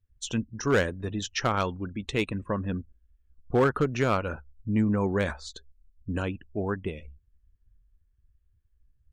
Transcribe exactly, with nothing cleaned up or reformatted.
constant dread that his child would be taken from him, poor Kojata knew no rest, night or day.